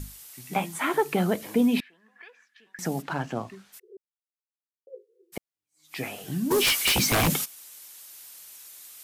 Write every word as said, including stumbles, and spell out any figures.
Let's have a go at finishing this jigsaw puzzle. Strange, she said.